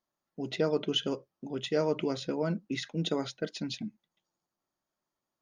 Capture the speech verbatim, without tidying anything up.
Gutxiagotua zegoen hizkuntza baztertzen zen.